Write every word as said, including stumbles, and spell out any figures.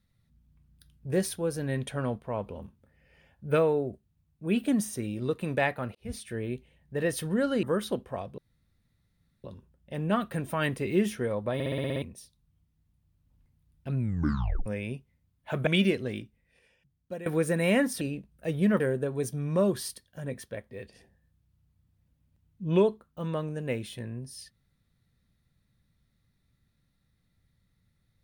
This was an internal problem, though we can see, looking back on history, that it's really a universal problem and not confined to Israel by any means. Immediately, immediately, but it was an answer, a universe that was most unexpected. Look among the nations